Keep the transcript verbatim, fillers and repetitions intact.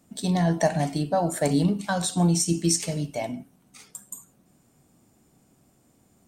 Quina alternativa oferim als municipis que habitem?